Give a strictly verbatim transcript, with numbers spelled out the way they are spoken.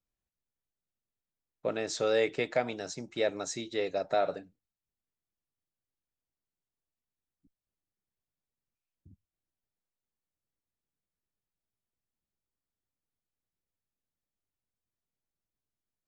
Con eso de que camina sin piernas y llega tarde.